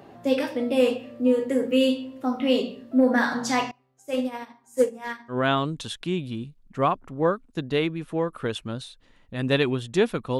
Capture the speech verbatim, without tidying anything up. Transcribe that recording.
về các vấn đề như tử vi, phong thủy, mùa màng âm trạch, xây nhà, sửa nhà. Around Tuskegee dropped work the day before Christmas and that it was difficult